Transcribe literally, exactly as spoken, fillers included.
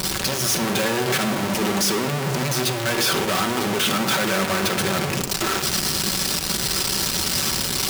Dieses Modell kann um Produktion, Unsicherheit oder andere Bestandteile erweitert werden.